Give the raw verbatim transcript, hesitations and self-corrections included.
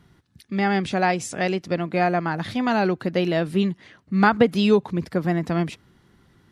מהממשלה הישראלית בנוגע למהלכים הללו, כדי להבין מה בדיוק מתכוונת הממשלה